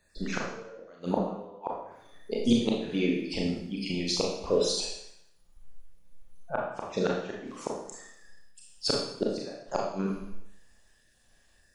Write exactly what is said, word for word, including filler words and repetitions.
control the model, or even in the view you can you can use the post uh, function that I showed you before. So let's do that. Um,